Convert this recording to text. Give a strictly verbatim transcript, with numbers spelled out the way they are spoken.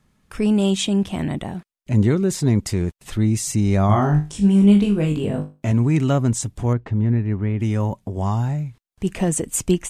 Cree Nation, Canada. And you're listening to three C R Community Radio. And we love and support community radio. Why? Because it speaks